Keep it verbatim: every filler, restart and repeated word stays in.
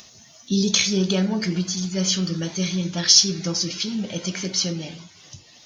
Il écrit également que l'utilisation de matériel d'archives dans ce film est exceptionnelle.